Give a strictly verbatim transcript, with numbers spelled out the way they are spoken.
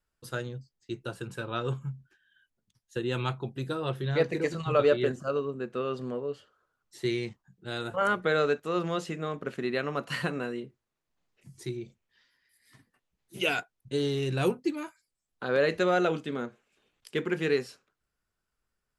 dos años, si estás encerrado, sería más complicado al final. Fíjate que eso no lo había pensado de todos modos. Sí, la verdad. Ah, pero de todos modos sí, no, preferiría no matar a nadie. Sí. Ya, eh, la última. A ver, ahí te va la última. ¿Qué prefieres?